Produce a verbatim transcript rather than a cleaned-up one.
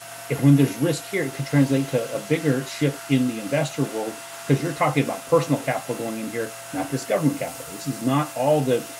If when there's risk here, it could translate to a bigger shift in the investor world, because you're talking about personal capital going in here, not this government capital. This is not all the